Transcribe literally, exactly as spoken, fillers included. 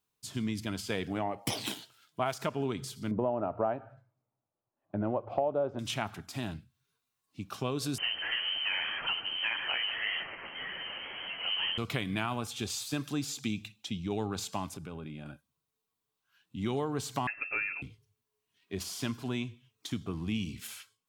whom he's going to save. And we all went, last couple of weeks, been blowing up, right? And then what Paul does in chapter ten, he closes. Okay, now let's just simply speak to your responsibility in it. Your responsibility is simply to believe